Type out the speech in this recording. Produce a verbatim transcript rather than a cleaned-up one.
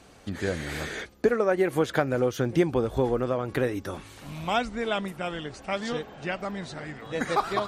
quince años, ¿no? Pero lo de ayer fue escandaloso. En tiempo de juego no daban crédito. Más de la mitad del estadio sí. ya también se ha ido. Decepción,